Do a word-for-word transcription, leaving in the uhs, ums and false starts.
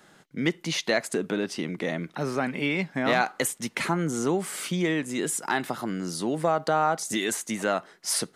mit die stärkste Ability im Game. Also sein E, ja. Ja, es, die kann so viel. Sie ist einfach ein Sova-Dart. Sie ist dieser Sup-